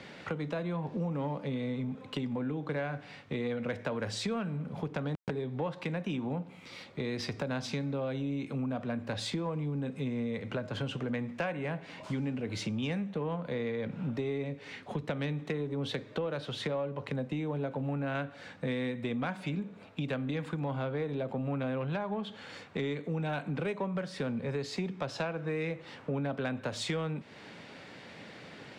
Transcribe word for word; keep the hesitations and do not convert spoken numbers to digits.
Propietarios, uno, eh, que involucra eh, restauración justamente de bosque nativo. Eh, se están haciendo ahí una plantación y una eh, plantación suplementaria y un enriquecimiento eh, de justamente de un sector asociado al bosque nativo en la comuna eh, de Mafil, y también fuimos a ver en la comuna de Los Lagos eh, una reconversión, es decir, pasar de una plantación